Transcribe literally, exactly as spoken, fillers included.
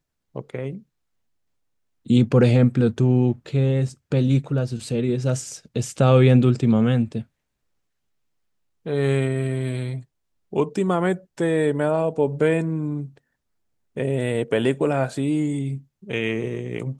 Ok. Y por ejemplo, ¿tú qué es- películas o series has estado viendo últimamente? Eh, Últimamente me ha dado por ver eh, películas así, eh,